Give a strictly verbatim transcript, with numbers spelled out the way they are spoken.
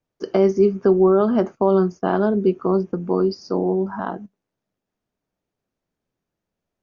as if the world had fallen silent because the boy's soul had.